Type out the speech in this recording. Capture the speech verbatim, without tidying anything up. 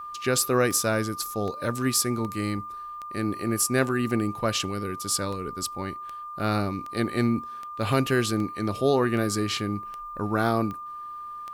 It's just the right size. It's full every single game, and, and it's never even in question whether it's a sellout at this point. Um, and, and the hunters and, and the whole organization around